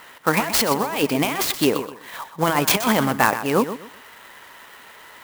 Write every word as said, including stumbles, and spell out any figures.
Perhaps he'll write and ask you when I tell him about you.